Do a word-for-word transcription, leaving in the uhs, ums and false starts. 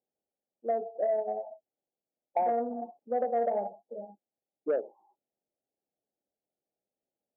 Like, uh, then what about us? Yeah. Yes.